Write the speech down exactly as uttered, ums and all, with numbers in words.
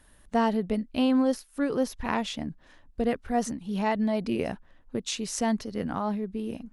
That had been aimless, fruitless passion, but at present he had an idea, which she scented in all her being.